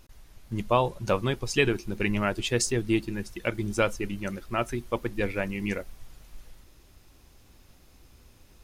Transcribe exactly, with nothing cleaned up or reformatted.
Непал давно и последовательно принимает участие в деятельности Организации Объединенных Наций по поддержанию мира.